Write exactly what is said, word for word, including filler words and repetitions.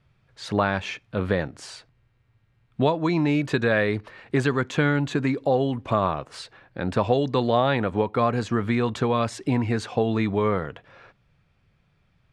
slash events. What we need today is a return to the old paths and to hold the line of what God has revealed to us in His holy word.